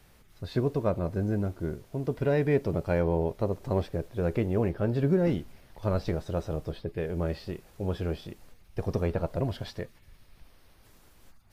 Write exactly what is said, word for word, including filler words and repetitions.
仕事感が全然なく、本当プライベートな会話をただ楽しくやってるだけにように感じるぐらい話がスラスラとしててうまいし面白いしってことが言いたかったの、もしかして。